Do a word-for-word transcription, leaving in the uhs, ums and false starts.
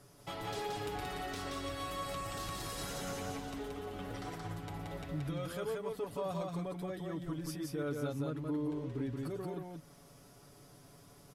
د خیبر پختونخوا حکومت وايي یو پولیسي د ځانمرګو بریدګرو